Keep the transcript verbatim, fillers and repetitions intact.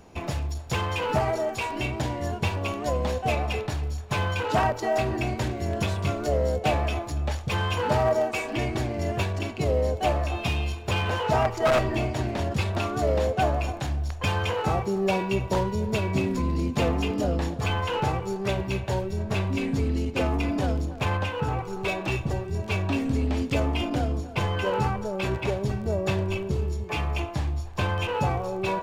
Let us live forever. Jah Jah lives forever. Let us live together. Jah Jah lives forever. Babylon, you're falling and you really don't know. Babylon, you're falling and you really don't know. Babylon, you're falling and you really don't know. Don't know, don't know. Power